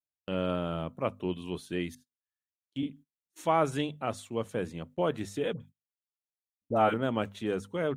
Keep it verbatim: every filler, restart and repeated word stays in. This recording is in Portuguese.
uh, para todos vocês que fazem a sua fezinha. Pode ser? Claro, né, Matias? Qual é o